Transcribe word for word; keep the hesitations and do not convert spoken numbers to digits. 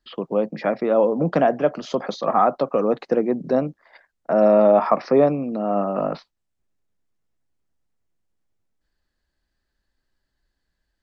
وروايات مش عارف ايه، أو ممكن اعدلك للصبح. الصراحه قعدت اقرا روايات كتيره جدا، آه حرفيا. آه